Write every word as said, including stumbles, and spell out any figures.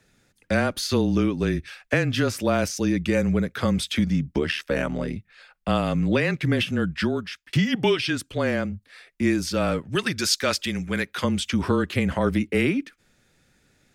Absolutely. And just lastly, again, when it comes to the Bush family, um, Land Commissioner George P. Bush's plan is uh, really disgusting when it comes to Hurricane Harvey aid.